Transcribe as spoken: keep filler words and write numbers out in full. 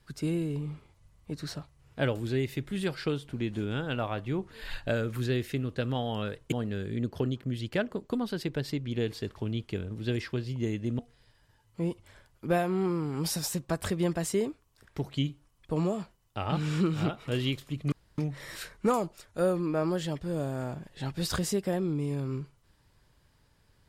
écouter et, et tout ça. Alors, vous avez fait plusieurs choses tous les deux hein, à la radio. Euh, vous avez fait notamment euh, une, une chronique musicale. Comment ça s'est passé, Bilal, cette chronique ? Vous avez choisi des, des mots ? Oui, ben, ça ne s'est pas très bien passé. Pour qui ? Pour moi. Ah, ah vas-y, explique-nous. Non, euh, bah, moi j'ai un peu, euh, j'ai un peu stressé quand même, mais... Euh...